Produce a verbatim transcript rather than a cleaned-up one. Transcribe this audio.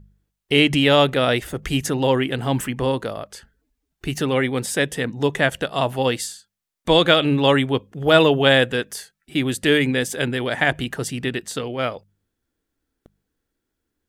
A D R guy for Peter Lorre and Humphrey Bogart. Peter Lorre once said to him, look after our voice. Bogart and Lorre were well aware that he was doing this, and they were happy because he did it so well.